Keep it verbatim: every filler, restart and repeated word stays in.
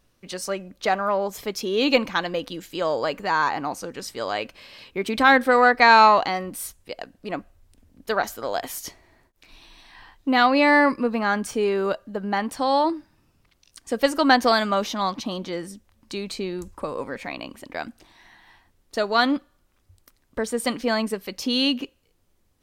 just like general fatigue and kind of make you feel like that, and also just feel like you're too tired for a workout, and you know, the rest of the list. Now we are moving on to the mental. So physical, mental, and emotional changes due to, quote, overtraining syndrome. So one, persistent feelings of fatigue